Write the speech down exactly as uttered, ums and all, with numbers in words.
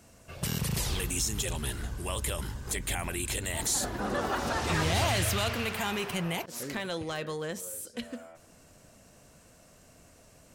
Ladies and gentlemen, welcome to Comedy Connects. Yes, welcome to Comedy Connects. It's kind of libelous.